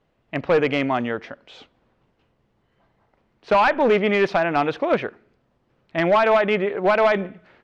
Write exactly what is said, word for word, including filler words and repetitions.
and play the game on your terms. So I believe you need to sign a non-disclosure. And why do I need to, why do I